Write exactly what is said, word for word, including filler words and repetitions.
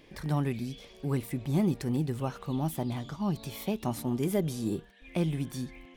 Dans le lit, où elle fut bien étonnée de voir comment sa mère grand était faite en son déshabillé, elle lui dit